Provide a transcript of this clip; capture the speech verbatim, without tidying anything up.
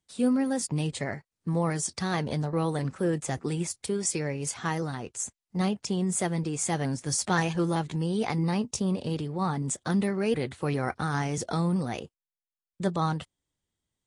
Humorless nature. Moore's time in the role includes at least two series highlights, nineteen seventy-seven's The Spy Who Loved Me and nineteen eighty-one's Underrated For Your Eyes Only. The Bond